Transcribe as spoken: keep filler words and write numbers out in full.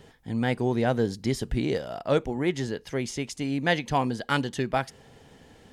and make all the others disappear. Opal Ridge is at three sixty. Magic Time is under two bucks.